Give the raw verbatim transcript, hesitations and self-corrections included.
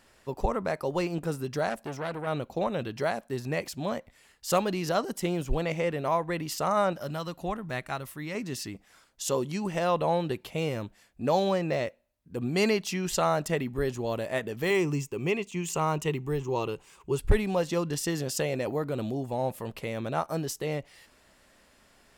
a quarterback are waiting because the draft is right around the corner. The draft is next month. Some of these other teams went ahead and already signed another quarterback out of free agency. So you held on to Cam knowing that the minute you signed Teddy Bridgewater, at the very least, the minute you signed Teddy Bridgewater was pretty much your decision saying that we're going to move on from Cam. And I understand